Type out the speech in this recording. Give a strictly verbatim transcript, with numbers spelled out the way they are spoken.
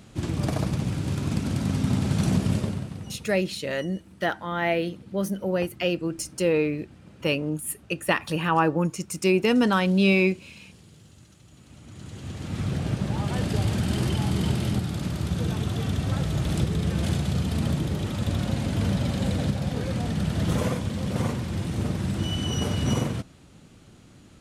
Frustration that I wasn't always able to do things exactly how I wanted to do them, and I knew